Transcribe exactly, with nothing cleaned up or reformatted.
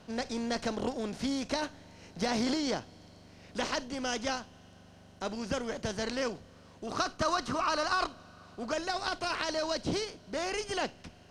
إنك امرؤ فيك جاهلية، لحد ما جاء أبو ذر واعتذر له وخدت وجهه على الأرض وقال له أطع على وجهي برجلك.